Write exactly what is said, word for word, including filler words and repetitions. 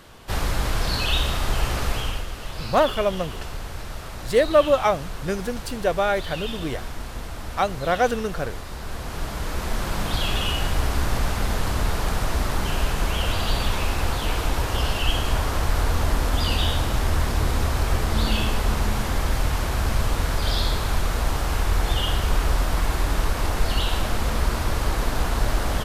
मा खालामनांगौ? जेब्लाबो आं नोंजों थिनजाबाय थानो लुगैया। आं रागा जोंनो ओंखारो।